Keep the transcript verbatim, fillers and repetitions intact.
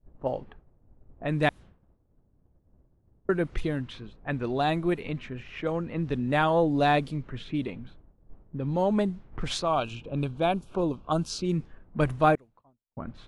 fault, and that appearances and the languid interest shown in the now lagging proceedings, the moment presaged an event full of unseen but vital consequence.